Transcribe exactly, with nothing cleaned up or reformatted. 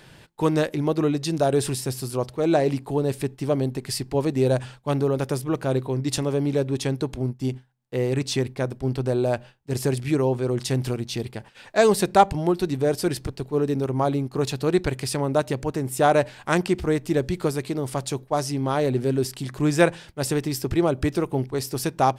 con il modulo leggendario sul stesso slot. Quella è l'icona effettivamente che si può vedere quando lo andate a sbloccare con diciannovemiladuecento punti eh, ricerca appunto del, del Search Bureau, ovvero il centro ricerca. È un setup molto diverso rispetto a quello dei normali incrociatori, perché siamo andati a potenziare anche i proiettili A P, cosa che non faccio quasi mai a livello skill cruiser, ma se avete visto prima il Petro con questo setup